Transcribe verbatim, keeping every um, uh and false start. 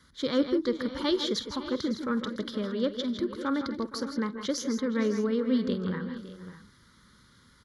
She opened a capacious pocket in front of the carriage and took from it a box of matches and a railway reading lamp.